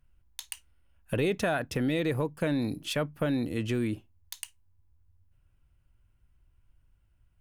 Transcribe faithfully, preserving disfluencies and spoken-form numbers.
Reta temerre hokkan cappan e jowi.